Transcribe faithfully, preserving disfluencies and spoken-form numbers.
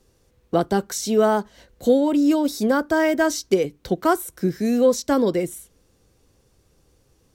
私は氷を日向へ出して溶かす工夫をしたのです。